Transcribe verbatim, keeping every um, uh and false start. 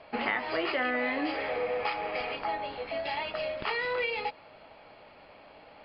I'm halfway done.